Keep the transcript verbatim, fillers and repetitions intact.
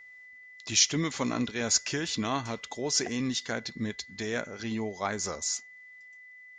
Die Stimme von Andreas Kirchner hat große Ähnlichkeit mit der Rio Reisers.